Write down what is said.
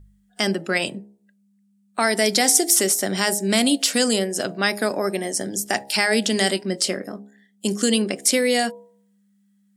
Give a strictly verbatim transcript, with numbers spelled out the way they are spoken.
and the brain. Our digestive system has many trillions of microorganisms that carry genetic material, including bacteria,